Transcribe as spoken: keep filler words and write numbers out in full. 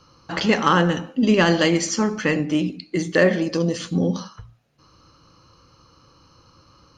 Dak li qal li Alla jissorprendi iżda rridu nifhmuh.